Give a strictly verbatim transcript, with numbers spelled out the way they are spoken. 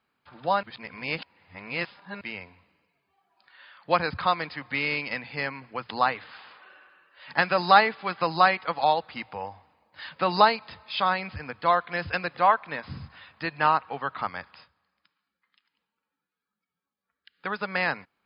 one being. What has come into being in him was life. And the life was the light of all people. The light shines in the darkness, and the darkness did not overcome it. There was a man